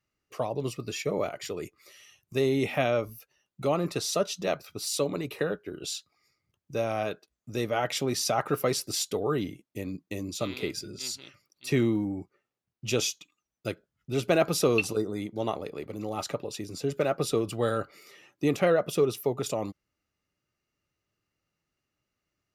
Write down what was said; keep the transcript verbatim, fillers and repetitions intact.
problems with the show, actually. They have gone into such depth with so many characters that they've actually sacrificed the story in, in some cases mm-hmm. to just like, there's been episodes lately, well, not lately, but in the last couple of seasons, there's been episodes where the entire episode is focused on